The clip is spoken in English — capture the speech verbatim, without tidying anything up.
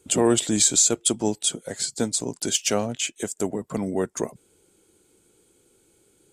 Notoriously susceptible to accidental discharge if the weapon were dropped.